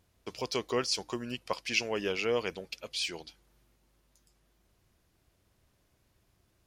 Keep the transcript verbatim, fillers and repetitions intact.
Ce protocole, si on communique par pigeon voyageur, est donc absurde.